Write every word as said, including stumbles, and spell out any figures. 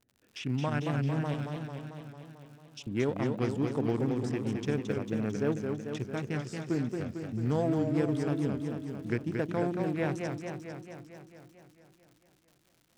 Și marea Și eu am văzut coborându-se din cer de la Dumnezeu cetatea sfântă, noul Ierusalim, gătită ca o mireasă,